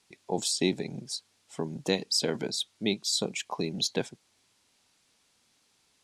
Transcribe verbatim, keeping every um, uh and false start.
of savings from debt service makes such claims difficult.